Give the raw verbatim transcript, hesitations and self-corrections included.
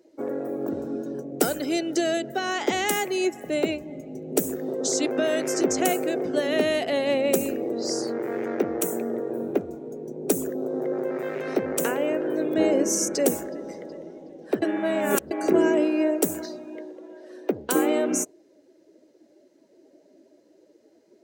Unhindered by anything, she burns to take her place. I am the mystic, and they are quiet. I am